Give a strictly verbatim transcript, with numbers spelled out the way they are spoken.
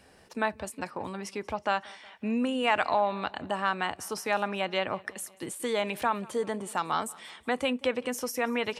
Utmärkt presentation, och vi ska ju prata mer om det här med sociala medier och sia in i framtiden tillsammans. Men jag tänker, vilken social medie